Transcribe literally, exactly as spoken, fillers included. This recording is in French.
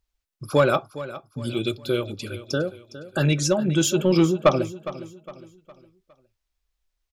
Voilà, dit le docteur au directeur, un exemple de ce dont je vous parlais.